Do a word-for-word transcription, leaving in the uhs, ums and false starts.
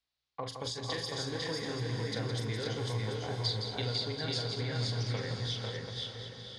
Els passatgers també podien utilitzar vestidors o confortats, i les cuines servien en uns calents.